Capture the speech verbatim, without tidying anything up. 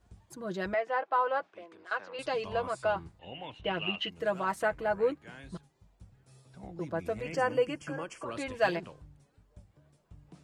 म्हज्या मेजार पावलो तेन्नाच वीट आयिल्लो म्हाका. त्या विचित्र वासाक लागून घेवपाचो विचार लेगीत कठीण जालें.